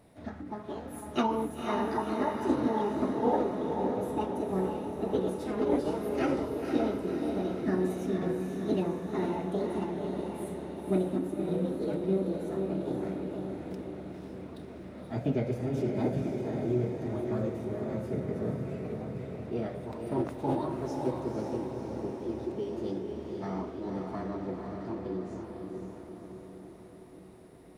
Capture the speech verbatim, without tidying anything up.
pockets, and uh, I'd love to hear from all of your perspective on the biggest challenges and opportunities when it comes to, you know, uh, data analytics, when it comes to you know, building something. I think I just mentioned that uh, you and my colleagues answered as well. Yeah, from, from our perspective, I think we're incubating uh, more than five hundred companies